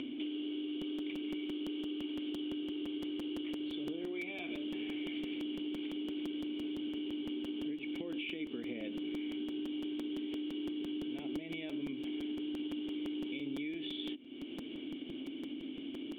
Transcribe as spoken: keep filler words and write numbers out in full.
Shaperhead. Not many of them in use.